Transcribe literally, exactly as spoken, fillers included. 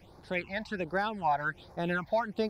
so they enter the groundwater. And an important thing